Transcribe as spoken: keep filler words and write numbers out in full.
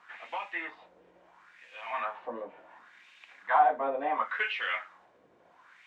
I bought these on a, from a guy by the name of Kuchera.